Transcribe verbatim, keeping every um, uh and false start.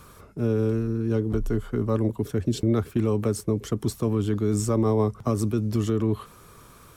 jakby tych warunków technicznych na chwilę obecną. Przepustowość jego jest za mała, a zbyt duży ruch